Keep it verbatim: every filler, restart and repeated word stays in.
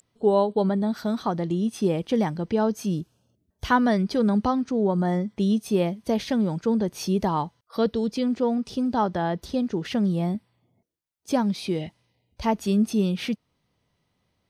如果我们能很好地理解这两个标记，它们就能帮助我们理解在圣咏中的祈祷和读经中听到的天主圣言。降雪，它仅仅是